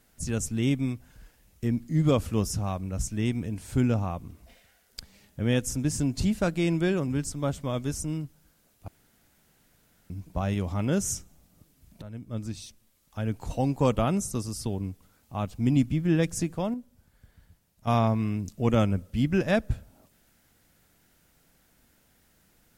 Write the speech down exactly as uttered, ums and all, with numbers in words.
dass sie das Leben im Überfluss haben, das Leben in Fülle haben. Wenn man jetzt ein bisschen tiefer gehen will und will zum Beispiel mal wissen, bei Johannes, da nimmt man sich eine Konkordanz, das ist so eine Art Mini-Bibellexikon, ähm, oder eine Bibel-App.